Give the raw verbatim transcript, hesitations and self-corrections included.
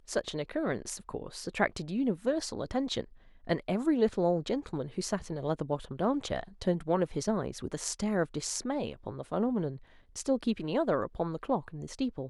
Such an occurrence, of course, attracted universal attention, and every little old gentleman who sat in a leather-bottomed armchair turned one of his eyes with a stare of dismay upon the phenomenon, still keeping the other upon the clock in the steeple.